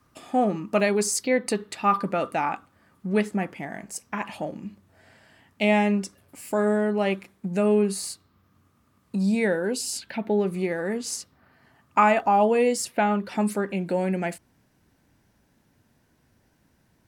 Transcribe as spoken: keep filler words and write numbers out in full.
home, but I was scared to talk about that with my parents at home. And for like those years, couple of years, I always found comfort in going to my